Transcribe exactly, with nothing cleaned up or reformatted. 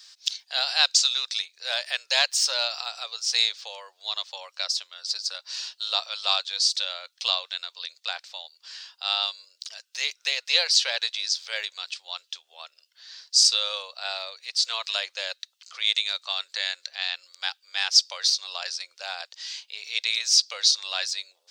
Uh, absolutely, uh, and that's uh, I I would say for one of our customers, it's a la- largest uh, cloud enabling platform. Um, they, they their strategy is very much one to one, so uh, it's not like that creating a content and ma- mass personalizing that. I- It is personalizing